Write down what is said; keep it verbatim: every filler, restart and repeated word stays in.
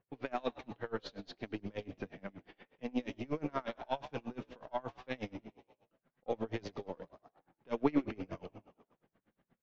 valid comparisons can be made to him, and yet you and I often live for our fame over his glory, that we would be known.